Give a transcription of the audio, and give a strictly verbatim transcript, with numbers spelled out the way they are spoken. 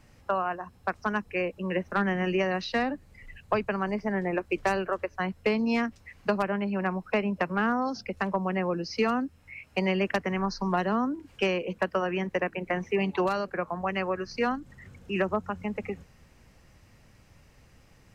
todas las personas que ingresaron en el día de ayer. Hoy permanecen en el Hospital Roque Sáenz Peña, dos varones y una mujer internados que están con buena evolución. En el E C A tenemos un varón que está todavía en terapia intensiva intubado pero con buena evolución, y los dos pacientes que